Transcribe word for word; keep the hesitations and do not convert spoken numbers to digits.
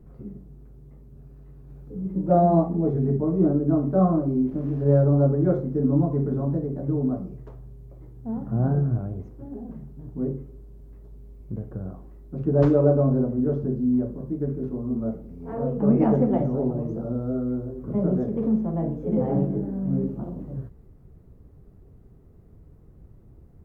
Dans, moi je ne l'ai pas vu, hein, mais dans le temps, et quand j'étais dans la brioche, c'était le moment qu'ils présentaient les cadeaux aux mariés. Ah, ah oui. Oui. D'accord. Parce que d'ailleurs, là, dans la brioche, ça dit apporter quelque chose au mari. Ah oui, ah, oui ah, c'est vrai. Chose, oui, euh, oui, c'était comme ça, bah, oui, c'est vrai. Oui.